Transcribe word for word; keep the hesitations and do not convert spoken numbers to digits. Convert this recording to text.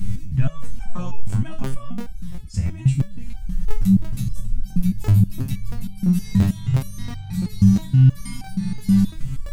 Dove Pro from Alphaphone, Samish Music.